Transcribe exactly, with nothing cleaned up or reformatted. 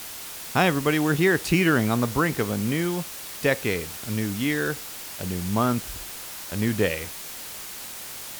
Hi everybody, we're here teetering on the brink of a new decade, a new year, a new month, a new day.